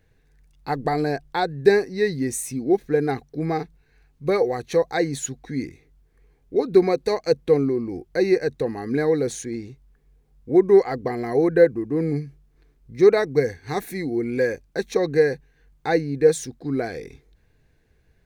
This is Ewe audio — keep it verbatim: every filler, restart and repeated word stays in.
Agbalẽ ade yeye si woƒle na Kuma be wòatsɔ ayi sukui. Wo dometɔ etɔ̃ lolo eye etɔ̃ mamlɛawo le sue. Woɖo agbalẽawo ɖe ɖoɖo nu, dzo ɖagbe hafi wòle etsɔ ge ayi ɖe suku lae.